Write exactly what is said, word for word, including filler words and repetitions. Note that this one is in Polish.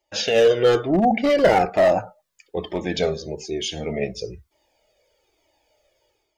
Szel na długie lata — odpowiedział z mocniejszym rumieńcem.